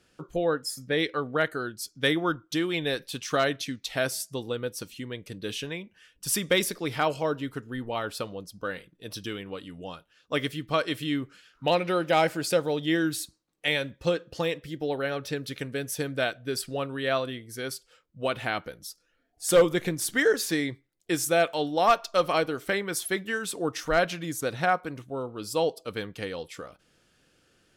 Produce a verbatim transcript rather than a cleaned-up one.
reports they or records they were doing it to try to test the limits of human conditioning to see basically how hard you could rewire someone's brain into doing what you want. Like if you put if you monitor a guy for several years and put plant people around him to convince him that this one reality exists, what happens? So the conspiracy is that a lot of either famous figures or tragedies that happened were a result of M K Ultra.